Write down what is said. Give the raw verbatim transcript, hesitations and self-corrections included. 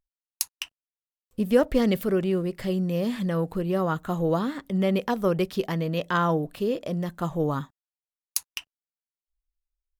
Ethiopia nĩ bũrũri ũĩkaine na ũkũria wa kahũa na nĩ athondeki anene a ũkĩ na kahũa.